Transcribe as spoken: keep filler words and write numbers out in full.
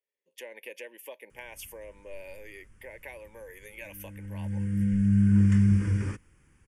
trying to catch every fucking pass from uh, Kyler Murray, then you got a fucking problem.